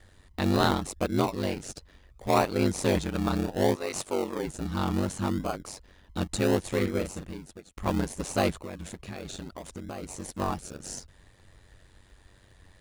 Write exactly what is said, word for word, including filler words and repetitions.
And last but not least, quietly inserted among all these fooleries and harmless humbugs are two or three recipes which promise the safe gratification of the basest vices.